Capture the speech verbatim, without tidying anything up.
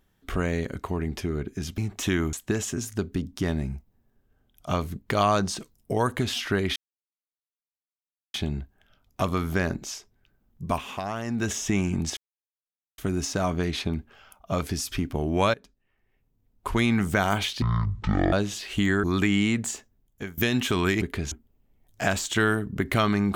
pray according to it is to, this is the beginning of God's orchestration of events behind the scenes for the salvation of his people. What Queen Vashti does here leads eventually, because Esther becoming